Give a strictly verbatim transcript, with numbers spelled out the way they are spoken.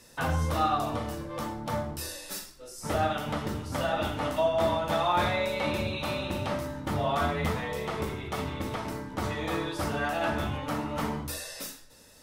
Asphalt, the seven seven four nine Y eight two seven.